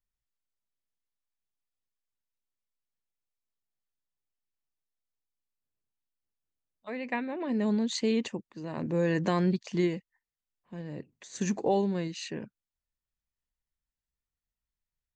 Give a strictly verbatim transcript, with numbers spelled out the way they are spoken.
Öyle gelmiyor ama hani onun şeyi çok güzel. Böyle dandikliği. Hani sucuk olmayışı.